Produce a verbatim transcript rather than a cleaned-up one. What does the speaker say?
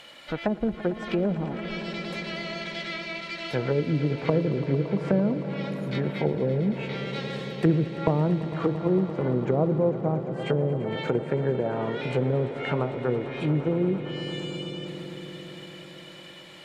Professor Fritz Gerhardt. They're very easy to play. They have beautiful sound, beautiful range. They respond quickly, so when you draw the bow across the string and you put a finger down, the notes come out very easily.